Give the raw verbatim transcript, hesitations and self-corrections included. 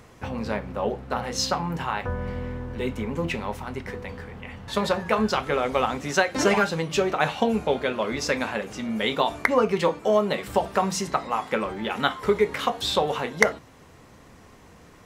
控制唔到，但係心態你點都仲有翻啲決定權嘅。送上今集嘅兩個冷知識：世界上面最大胸部嘅女性啊，係嚟自美國一位叫做安妮霍金斯特納嘅女人啊，佢嘅級數係一。